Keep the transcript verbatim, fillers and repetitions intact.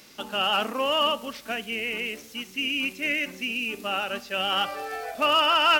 Коробушка есть, и ситец, и парча.